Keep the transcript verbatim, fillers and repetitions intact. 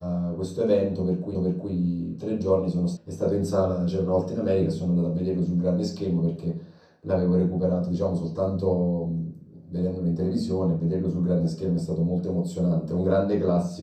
questo evento, per cui, per cui tre giorni sono è stato in sala, c'era una volta in America, sono andato a vederlo sul grande schermo perché l'avevo recuperato, diciamo, soltanto vedendolo in televisione. Vederlo sul grande schermo è stato molto emozionante, un grande classico.